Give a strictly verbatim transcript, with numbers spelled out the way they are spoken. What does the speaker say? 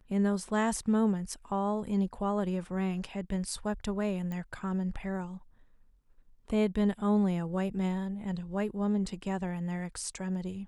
In those last moments, all inequality of rank had been swept away in their common peril. They had been only a white man and a white woman together in their extremity.